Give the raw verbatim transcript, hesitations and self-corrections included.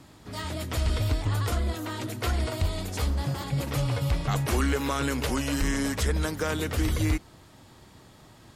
Akule malem boye, chenangale beye.